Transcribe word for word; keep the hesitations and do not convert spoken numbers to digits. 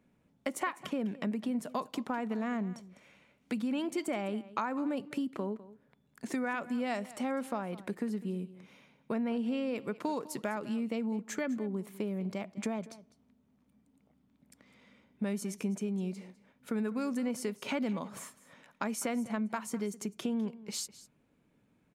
Attack him and begin to occupy the land. Beginning today, I will make people throughout the earth terrified because of you. When they hear reports about you, they will tremble with fear and de- dread. Moses continued, From the wilderness of Kedemoth, I sent ambassadors to King